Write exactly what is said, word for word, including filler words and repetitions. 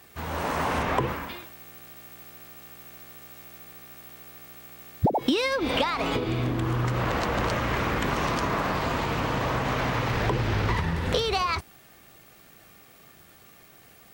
You got it. Eat ass.